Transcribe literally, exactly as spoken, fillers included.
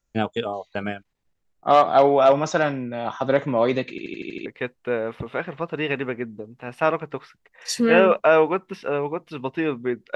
اوكي، اه تمام. اه او او مثلا حضرتك مواعيدك ايه؟ كانت في, في اخر فتره دي غريبه جدا، تحسها علاقه توكسيك. يعني اشمعنى؟ انا ما كنتش انا ما كنتش بطيء البيض.